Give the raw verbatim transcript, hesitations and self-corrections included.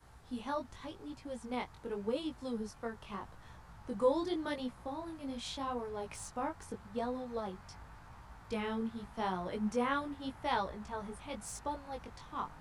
He held tightly to his net, but away flew his fur cap, the golden money falling in his shower like sparks of yellow light. Down he fell, and down he fell, until his head spun like a top,